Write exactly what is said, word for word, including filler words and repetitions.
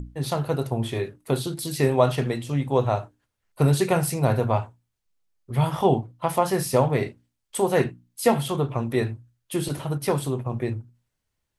上课的同学，可是之前完全没注意过他，可能是刚新来的吧。然后他发现小美坐在教授的旁边，就是他的教授的旁边。